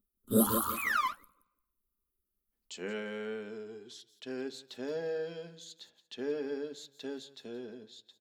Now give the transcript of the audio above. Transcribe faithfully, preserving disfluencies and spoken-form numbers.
Test, test, test, test, test, test.